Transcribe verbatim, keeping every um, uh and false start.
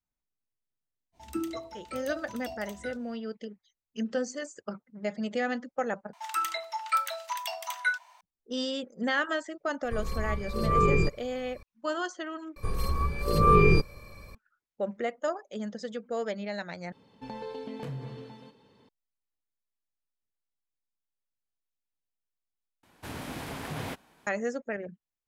Okey, eso me me parece muy útil. Entonces, o definitivamente por la parte y nada más en cuanto a los horarios, me decías, eh, ¿puedo hacer un completo? Y entonces yo puedo venir en la mañana. Parece superbién.